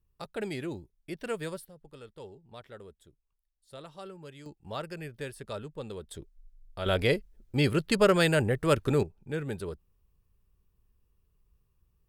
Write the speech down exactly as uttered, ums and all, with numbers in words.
అక్కడ మీరు ఇతర వ్యవస్థాపకులతో మాట్లాడవచ్చు, సలహాలు మరియు మార్గనిర్దేశకాలు పొందవచ్చు, అలాగే మీ వృత్తిపరమైన నెట్వర్క్ను నిర్మించవచ్చు.